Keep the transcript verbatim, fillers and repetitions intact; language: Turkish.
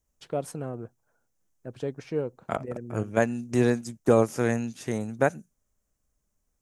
çıkarsın abi. Yapacak bir şey yok A- derim ben. Ben direkt Galatasaray'ın şeyini ben